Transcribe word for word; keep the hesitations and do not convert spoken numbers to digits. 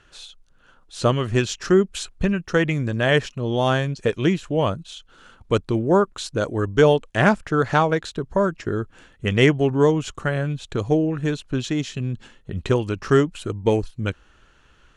some of his troops penetrating the National lines at least once, but the works that were built after Halleck's departure enabled Rosecrans to hold his position until the troops of both McClellan